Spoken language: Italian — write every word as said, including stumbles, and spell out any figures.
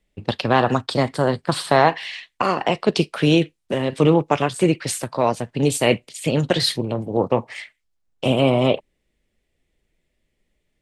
perché vai alla macchinetta del caffè, ah, eccoti qui, eh, volevo parlarti di questa cosa, quindi sei sempre sul lavoro. E